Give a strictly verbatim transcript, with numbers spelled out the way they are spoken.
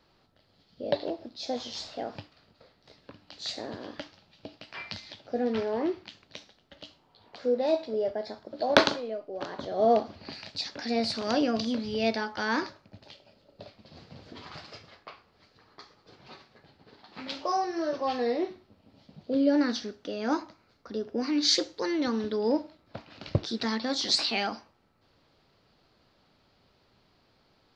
얘도 붙여주세요. 자, 그러면 그래도 얘가 자꾸 떨어지려고 하죠. 자, 그래서 여기 위에다가 무거운 물건을 올려놔 줄게요. 그리고 한 십 분 정도 기다려 주세요.